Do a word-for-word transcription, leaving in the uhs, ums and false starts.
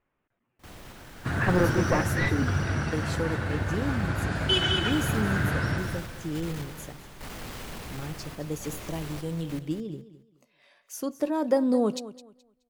Здравствуйте. Да еще рукодельница, гусеница и затейница. Мачеха да сестра ее не любили. С утра до ночи